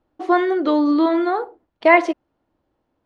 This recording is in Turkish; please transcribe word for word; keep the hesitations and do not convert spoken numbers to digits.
Kafanın doluluğunu gerçek